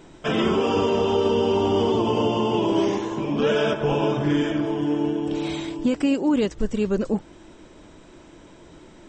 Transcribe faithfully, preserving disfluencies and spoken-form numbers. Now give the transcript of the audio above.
Який уряд потрібен у